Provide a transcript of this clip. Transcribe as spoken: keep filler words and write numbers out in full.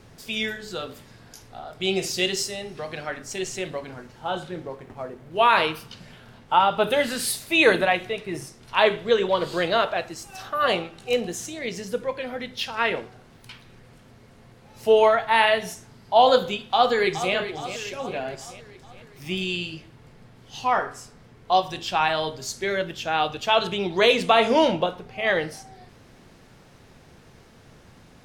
fears of uh, being a citizen, brokenhearted citizen, brokenhearted husband, brokenhearted wife. Uh, but there's this fear that I think is, I really want to bring up at this time in the series, is the brokenhearted child. For as all of the other examples other showed us, the heart of the child, the spirit of the child, the child is being raised by whom but the parents.